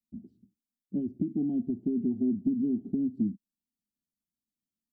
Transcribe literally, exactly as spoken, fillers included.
as people might prefer to hold digital currencies.